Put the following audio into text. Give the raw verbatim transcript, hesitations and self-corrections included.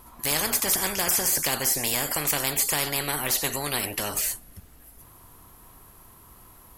Während des Anlasses gab es mehr Konferenzteilnehmer als Bewohner im Dorf.